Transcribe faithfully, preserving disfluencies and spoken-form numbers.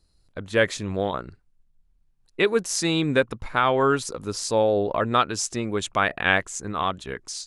Objection one. It would seem that the powers of the soul are not distinguished by acts and objects.